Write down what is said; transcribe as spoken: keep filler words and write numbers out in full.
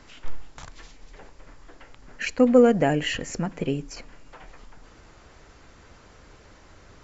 что было дальше смотреть